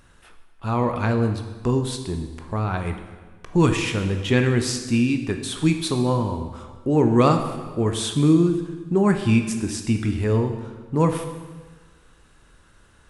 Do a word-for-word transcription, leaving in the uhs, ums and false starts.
Our island's boast and pride push on the generous steed that sweeps along, or rough or smooth, nor heeds the steepy hill, nor